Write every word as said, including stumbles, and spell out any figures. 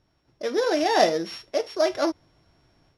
It really is. It's like a